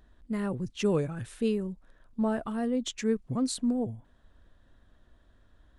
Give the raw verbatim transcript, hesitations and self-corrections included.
Now with joy I feel my eyelids droop once more.